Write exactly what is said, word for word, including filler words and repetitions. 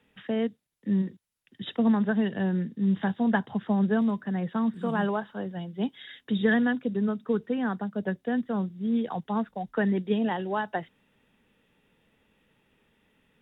fait, une, je sais pas comment dire, une, une façon d'approfondir nos connaissances sur la loi sur les Indiens. Puis je dirais même que de notre côté, en tant qu'Autochtones, on se dit, on pense qu'on connaît bien la loi parce